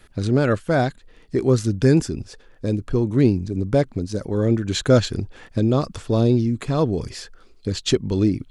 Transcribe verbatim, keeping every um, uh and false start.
As a matter of fact, it was the Densons and the Pilgreens and the Beckmans that were under discussion, and not the Flying U cowboys, as Chip believed.